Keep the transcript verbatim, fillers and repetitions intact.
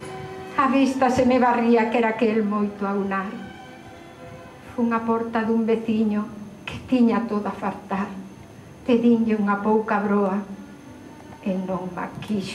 A vista se me barría que era aquel moito aunar. Fun a porta dun veciño que tiña todo a fartar. Pedinlle unha pouca broa e non ma quixo